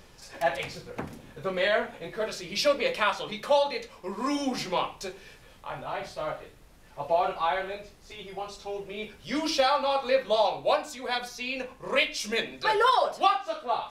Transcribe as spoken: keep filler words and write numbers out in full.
At Exeter, the mayor, in courtesy, he showed me a castle. He called it Rougemont. And I started. A bard of Ireland, see, he once told me, you shall not live long once you have seen Richmond. My lord! What's o'clock?